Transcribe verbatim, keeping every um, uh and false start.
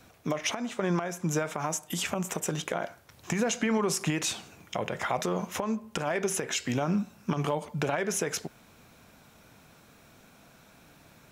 Wahrscheinlich von den meisten sehr verhasst. Ich fand es tatsächlich geil. Dieser Spielmodus geht, laut der Karte, von drei bis sechs Spielern. Man braucht drei bis sechs